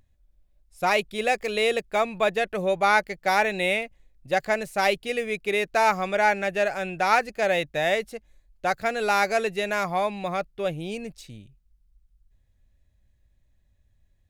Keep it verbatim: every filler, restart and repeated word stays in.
साइकिलक लेल कम बजट होबाक कारणेँ जखन साइकिल विक्रेता हमरा नजरअंदाज करैत अछि तखन लागल जेना हम महत्वहीन छी।